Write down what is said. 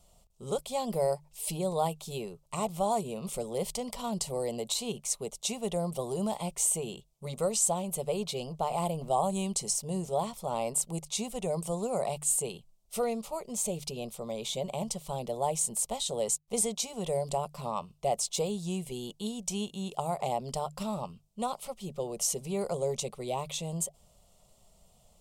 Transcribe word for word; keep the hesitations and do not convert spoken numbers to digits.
Look younger, feel like you. Add volume for lift and contour in the cheeks with Juvederm Voluma X C. Reverse signs of aging by adding volume to smooth laugh lines with Juvederm Volure X C. For important safety information and to find a licensed specialist, visit Juvederm dot com. That's J U V E D E R M dot com. Not for people with severe allergic reactions.